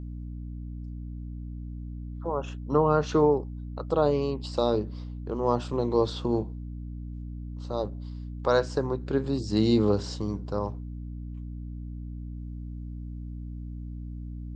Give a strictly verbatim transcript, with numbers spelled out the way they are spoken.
Não acho, não acho atraente, sabe? Eu não acho um negócio, sabe? Parece ser muito previsível, assim, então.